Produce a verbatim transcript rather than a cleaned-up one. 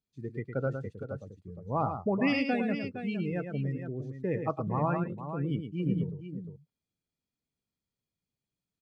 で結果出した人たちっていうのは、もう例外なくいいねやコメントをして、あと周りの人にいいねと